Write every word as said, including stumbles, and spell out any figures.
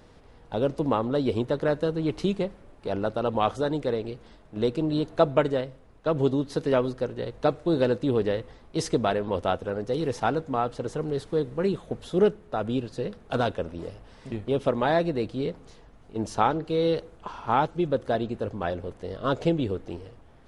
अगर तो मामला यहीं तक रहता है तो ये ठीक है कि अल्लाह ताला मुआखज़ा नहीं करेंगे, लेकिन ये कब बढ़ जाए, कब हुदूद से तजावुज़ कर जाए, कब कोई गलती हो जाए, इसके बारे में मोहतात रहना चाहिए। रिसालत में आप सल्लल्लाहु अलैहि वसल्लम ने इसको एक बड़ी खूबसूरत ताबीर से अदा कर दिया है। ये फरमाया कि देखिए इंसान के हाथ भी बदकारी की तरफ मायल होते हैं, आँखें भी होती हैं,